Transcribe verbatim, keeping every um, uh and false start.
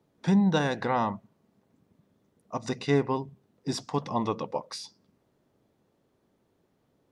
Pin diagram of the cable is put under the box.